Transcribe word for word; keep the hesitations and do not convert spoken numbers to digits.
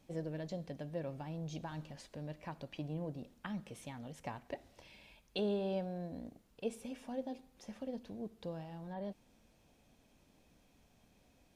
dove la gente davvero va in giro anche al supermercato piedi nudi, anche se hanno le scarpe, e, e sei fuori, dal, sei fuori da tutto, è una realtà.